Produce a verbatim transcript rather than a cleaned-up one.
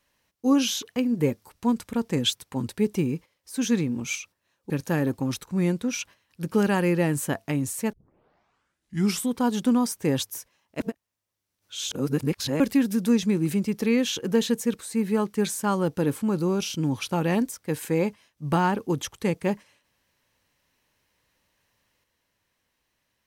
Hoje, em D E C ponto proteste ponto pt, sugerimos carteira com os documentos, declarar a herança em sete e os resultados do nosso teste. A partir de dois mil e vinte e três, deixa de ser possível ter sala para fumadores num restaurante, café, bar ou discoteca,